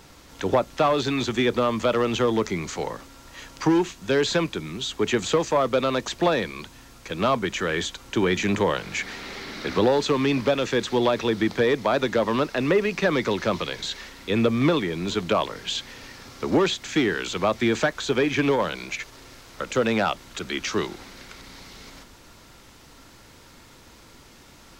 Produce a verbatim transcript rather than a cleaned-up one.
to what thousands of Vietnam veterans are looking for. Proof their symptoms, which have so far been unexplained, can now be traced to Agent Orange. It will also mean benefits will likely be paid by the government and maybe chemical companies in the millions of dollars. The worst fears about the effects of Agent Orange are turning out to be true.